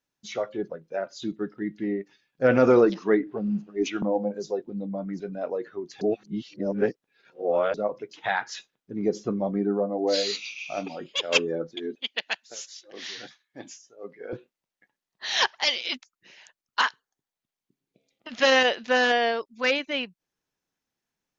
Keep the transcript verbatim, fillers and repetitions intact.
constructed, like that's super creepy. And another like great Brendan Fraser moment is like when the mummy's in that like hotel, you know, they pulls out the cat and he gets the mummy to run away. I'm like, hell yeah, dude. Yes. That's so good. It's so good. And it's uh, the the way they